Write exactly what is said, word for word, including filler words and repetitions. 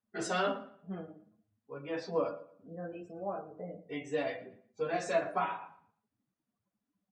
Huh? Hmm. Well, guess what? You don't need some water with that. Exactly. So that's at a five.